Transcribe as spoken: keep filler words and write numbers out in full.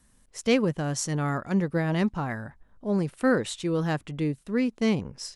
Stay with us in our underground empire. Only first you will have to do three things.